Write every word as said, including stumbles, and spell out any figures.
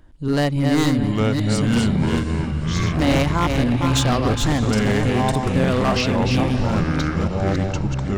Let him in. Let him in. Mayhappen he shall repent that he took their love.